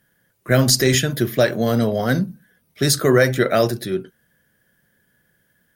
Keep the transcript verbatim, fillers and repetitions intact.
Ground station to Flight one oh one, please correct your altitude.